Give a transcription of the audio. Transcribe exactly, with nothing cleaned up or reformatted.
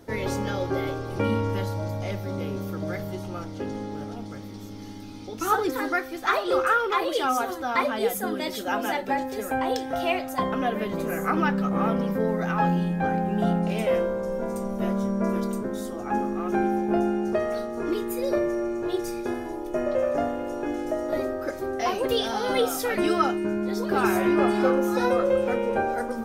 Parents know that we eat vegetables every day for breakfast, lunch, and well, not breakfast. Well, probably Sometimes for breakfast. I don't know. I don't know what y'all watch stuff. How y'all do it because I'm not a vegetarian. I eat carrots. I'm not a vegetarian. I'm like an omnivore. I'll eat like meat and vegetables. So I'm an omnivore. Me too. Me too. But hey, I would eat uh, only certain. Are you a car? Are you a herbivore?